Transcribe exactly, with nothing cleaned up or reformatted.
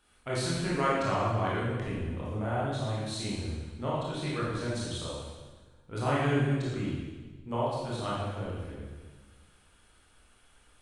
I simply write down my own opinion of the man as I have seen him, not as he represents himself, as I know him to be, not as I have heard of him.